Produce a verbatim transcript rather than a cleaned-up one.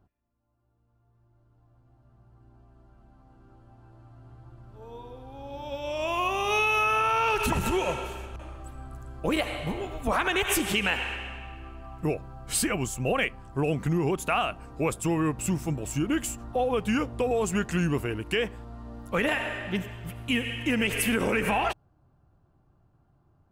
Alter, hvor, hvor har man et til, Kimma? Ja, servus, Money. Lang genug hat da. Hast du ja Besuch von passiert nix, aber dir, da war es wirklich überfällig, gell? Alter, ihr, ihr möcht's wieder alle fahren?